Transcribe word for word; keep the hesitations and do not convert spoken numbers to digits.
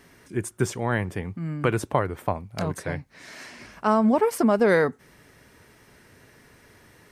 It's disorienting, mm. but it's part of the fun, I okay. would say. Um, what are some other